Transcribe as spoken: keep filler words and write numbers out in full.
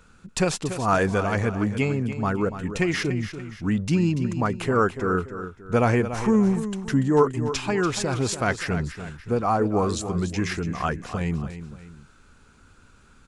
testify that I had regained my reputation, redeemed my character, that I had proved to your entire satisfaction that I was the magician I claimed.